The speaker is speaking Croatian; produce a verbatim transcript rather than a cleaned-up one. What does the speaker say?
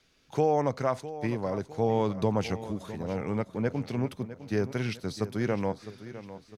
ko ono kraft piva ili ko domaća kuhinja. U nekom trenutku je tržište saturirano